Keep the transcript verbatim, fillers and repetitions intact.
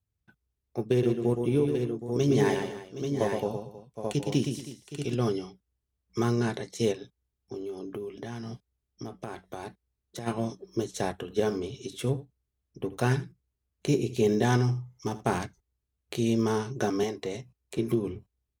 obedo but yo me nyayo poko ki tic ki lonyo ma ngat acel onyo dul dano mapat pat cako me cato jami i cuk, dukan ki i kin dano mapat ki ma gamente ki dul.